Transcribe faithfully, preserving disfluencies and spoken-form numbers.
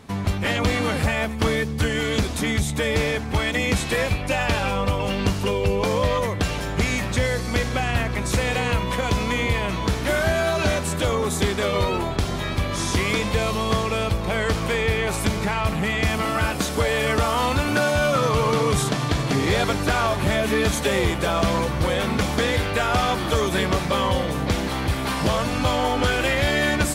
And we were halfway through the two-step when he stepped down on the floor. He jerked me back and said, I'm cutting in. Girl, let's do-si-do. She doubled up her fist and caught him right square on the nose. Every dog has its day, dog, when the big dog throws him a bone. One moment